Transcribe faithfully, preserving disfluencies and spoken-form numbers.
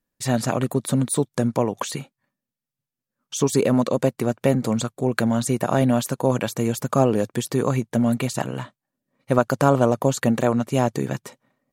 Isänsä oli kutsunut Sutten poluksi. Susiemot opettivat pentunsa kulkemaan siitä ainoasta kohdasta, josta kalliot pystyi ohittamaan kesällä. Ja vaikka talvella kosken reunat jäätyivät,